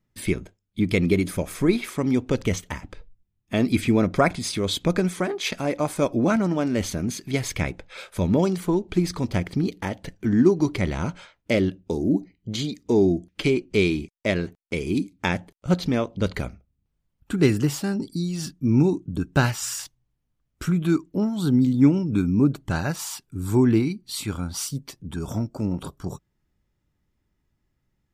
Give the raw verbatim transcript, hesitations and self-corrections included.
field. You can get it for free from your podcast app. And if you want to practice your spoken French, I offer one-on-one lessons via Skype. For more info, please contact me at logokala, L O G O K A L A, at hotmail dot com. Today's lesson is mot de passe. Plus de onze millions de mots de passe volés sur un site de rencontre pour